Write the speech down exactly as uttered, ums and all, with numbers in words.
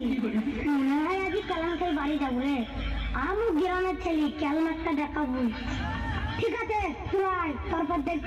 মনে হয় আজ কেলাঙ্কের বাড়ি যাবো রে, আমি গ্রামের ছেলে, কেলাম একটা দেখাবো। ঠিক আছে, তুই আয়, তারপর দেখ।